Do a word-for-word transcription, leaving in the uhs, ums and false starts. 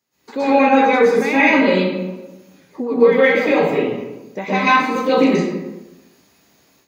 going up there with his family who were very filthy. The house was filthy.